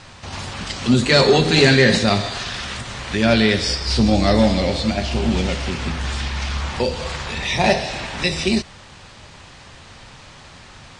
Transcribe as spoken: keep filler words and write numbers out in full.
Och nu ska jag återigen läsa det jag har läst så många gånger och som är så oerhört viktigt. Och här, det finns